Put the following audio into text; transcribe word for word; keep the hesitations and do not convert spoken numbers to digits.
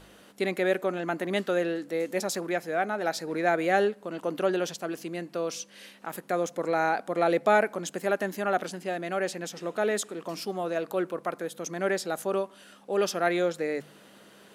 tienen que ver con el mantenimiento del, de, de esa seguridad ciudadana, de la seguridad vial, con el control de los establecimientos afectados por la, por la LEPAR, con especial atención a la presencia de menores en esos locales, con el consumo de alcohol por parte de estos menores, el aforo o los horarios de…